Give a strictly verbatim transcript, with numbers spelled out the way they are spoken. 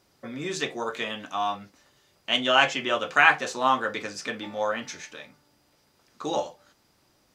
music working, um, and you'll actually be able to practice longer because it's going to be more interesting. Cool.